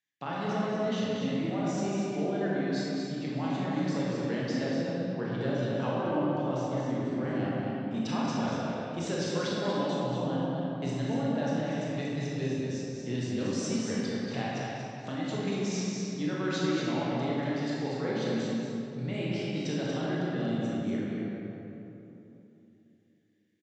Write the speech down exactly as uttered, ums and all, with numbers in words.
By his own admission, and if you wanna see full interviews, you can watch interviews like with Graham Stephan, where he does an hour-long plus interview with Graham. He talks about it. He says, first and foremost, one, his number one investment has been his business. It is no secret that Financial Peace University and all the Dave Ramsey's corporations make into the hundreds of millions a year.